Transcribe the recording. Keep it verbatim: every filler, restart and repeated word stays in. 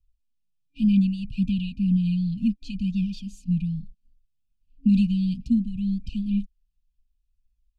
하나님이 바다를 변하여 육지 되게 하셨으므로 우리가 두부로 강을